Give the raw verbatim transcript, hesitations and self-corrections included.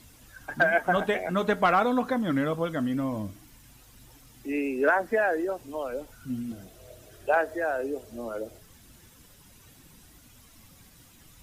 ¿No te, no te pararon los camioneros por el camino? Y gracias a Dios no, ¿verdad? Mm. Gracias a Dios no, ¿verdad?